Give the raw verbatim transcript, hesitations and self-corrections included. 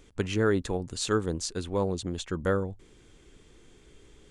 But Jerry told the servants as well as Mister Barrel.